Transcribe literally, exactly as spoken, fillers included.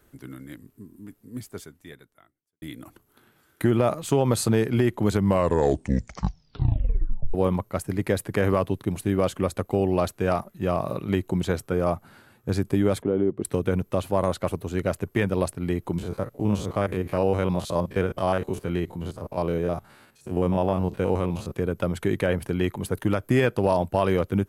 niin mistä se tiedetään? Niin on. Kyllä Suomessa niin liikkumisen määrä on tutkittu voimakkaasti. Likes tekee hyvää tutkimusta Jyväskylästä koululaista ja, ja liikkumisesta ja, ja sitten Jyväskylän yliopisto on tehnyt taas varhaiskasvatusikäisten pienten lasten liikkumisesta. Kunnossa kaiken ohjelmassa on tiedetään aikuisten liikkumisesta paljon ja sitten voimaan vanhuuteen ohjelmassa tiedetään myöskin ikäihmisten liikkumista. Että kyllä tietoa on paljon, että nyt